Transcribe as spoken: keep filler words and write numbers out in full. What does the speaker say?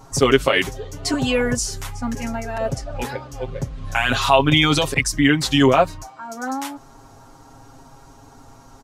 certified? Two years, something like that. Okay, okay. And how many years of experience do you have? Around